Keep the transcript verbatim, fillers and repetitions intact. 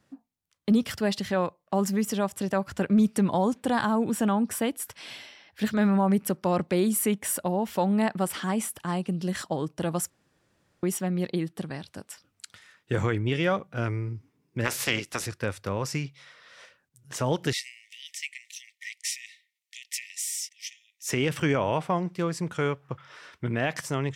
Nick, du hast dich ja als Wissenschaftsredakteur mit dem Altern auch auseinandergesetzt. Vielleicht müssen wir mal mit so ein paar Basics anfangen. Was heisst eigentlich Altern? Was uns, wenn wir älter werden? Ja, hoi Mirja. Ähm, merci, dass ich da sein darf. Das Alter ist ein wahnsinnig komplexer Prozess, der schon sehr früh anfängt in unserem Körper. Man merkt es noch nicht